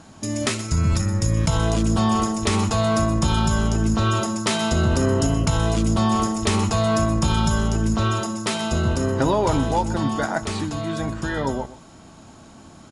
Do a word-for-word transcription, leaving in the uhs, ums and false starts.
Hello and welcome back to Using Creo.